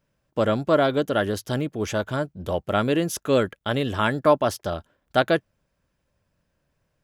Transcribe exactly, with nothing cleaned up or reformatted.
परंपरागत राजस्थानी पोशाखांत धोंपरामेरेन स्कर्ट आनी ल्हान टॉप आसता, ताका